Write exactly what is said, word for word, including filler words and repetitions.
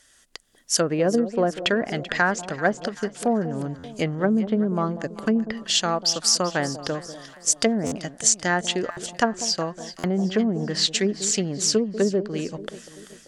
So the others left her and passed the rest of the forenoon in rummaging among the quaint shops of Sorrento, staring at the statue of Tasso and enjoying the street scene so vividly